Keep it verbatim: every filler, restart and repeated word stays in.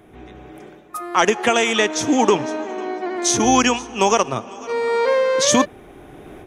അടുക്കളയിലെ ചൂടും ചൂരും നുകർന്ന്